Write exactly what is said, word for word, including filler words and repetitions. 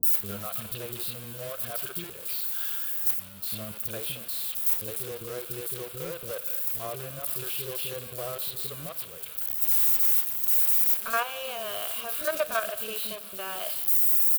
They're not contagious anymore after two days. And some patients, they feel great, they feel good, but oddly enough, they're still shedding viruses a month later. I uh, have heard about a patient that